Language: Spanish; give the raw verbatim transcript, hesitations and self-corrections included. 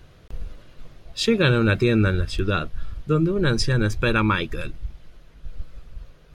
Llegan a una tienda en la ciudad, donde una anciana espera a Michael.